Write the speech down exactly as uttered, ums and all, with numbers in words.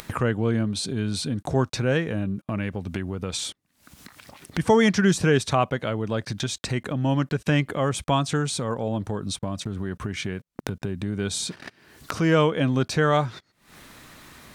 Craig Williams is in court today and unable to be with us. Before we introduce today's topic, I would like to just take a moment to thank our sponsors, our all-important sponsors. We appreciate that they do this. Clio and Litera.